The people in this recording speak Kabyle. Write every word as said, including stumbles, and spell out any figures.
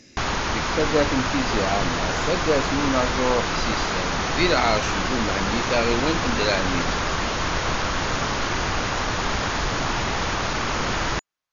Yekfa-d at Tizi Ɛammer, Faddat n unaẓur Ḥsisen, di lɛerc n Bu Mhenni taɣiwant n Dranit.